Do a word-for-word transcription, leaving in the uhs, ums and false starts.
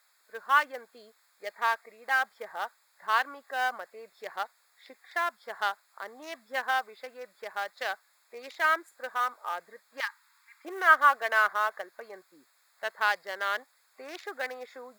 गृहायन्ति यथा क्रीडाभ्यः धार्मिकमतेभ्यः शिक्षाभ्यः अन्येभ्यः विषयेभ्यः च तेषां स्पृहाम् आधृत्य विभिन्नाः गणाः कल्पयन्ति तथा जनान् तेषु गणेषु